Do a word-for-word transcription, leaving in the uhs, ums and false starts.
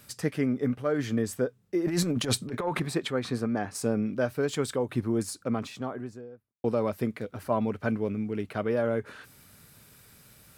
ticking implosion is that it isn't just the goalkeeper situation is a mess, and their first choice goalkeeper was a Manchester United reserve, although I think a, a far more dependable one than Willy Caballero.